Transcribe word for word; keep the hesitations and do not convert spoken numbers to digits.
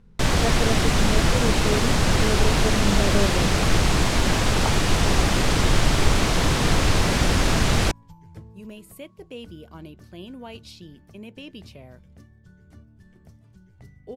Las relaciones de Rogério logró Fernanda Robles. You may sit the baby on a plain white sheet in a baby chair.